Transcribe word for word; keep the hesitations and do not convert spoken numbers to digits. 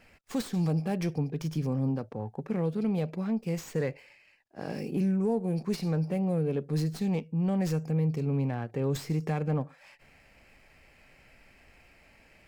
fosse un vantaggio competitivo non da poco, però l'autonomia può anche essere uh, il luogo in cui si mantengono delle posizioni non esattamente illuminate o si ritardano